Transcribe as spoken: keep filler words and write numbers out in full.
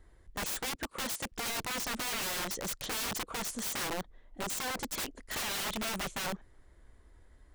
They sweep across the globals of our lives as clouds across the sun, and seem to take the colour out of everything.